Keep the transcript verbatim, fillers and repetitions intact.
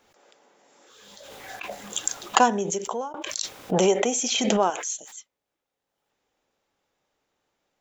Comedy Club две тысячи двадцать.